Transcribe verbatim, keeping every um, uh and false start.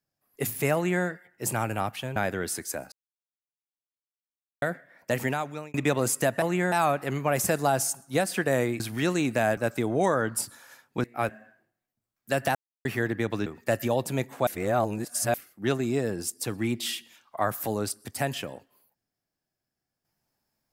If failure is not an option, neither is success. That if you're not willing to be able to step failure out, and what I said last yesterday is really that that the awards, with, uh, that that's what we're here to be able to do. That the ultimate question really is to reach our fullest potential.